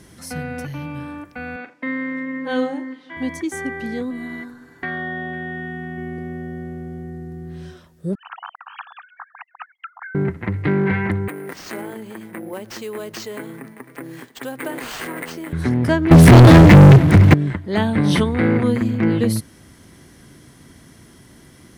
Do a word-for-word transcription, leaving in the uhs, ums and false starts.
Sonne-t-elle? Ah ouais, je me dis c'est bien. On... Chérie, watch watch, je dois pas le sentir comme il faudrait. L'argent et le